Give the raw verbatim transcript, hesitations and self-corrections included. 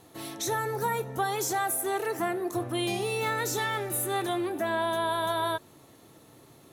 Жан қайтпай жасырған құпия жан сырымда.